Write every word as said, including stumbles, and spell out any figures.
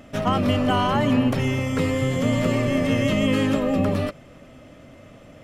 I'm in